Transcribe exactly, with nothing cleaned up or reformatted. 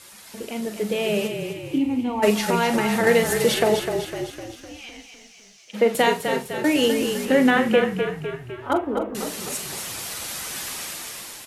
At the end of the day, even though I try my hardest to show, if it's after three, they're not getting out.